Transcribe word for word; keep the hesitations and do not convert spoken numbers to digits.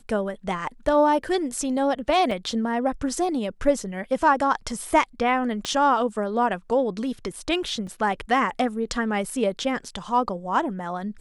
go at that, though I couldn't see no advantage in my representing a prisoner if I got to set down and chaw over a lot of gold leaf distinctions like that every time I see a chance to hog a watermelon.